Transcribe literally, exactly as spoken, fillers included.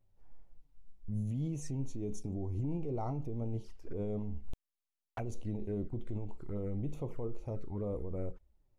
wie sind sie jetzt wohin gelangt, wenn man nicht ähm, alles ge- äh, gut genug äh, mitverfolgt hat oder, oder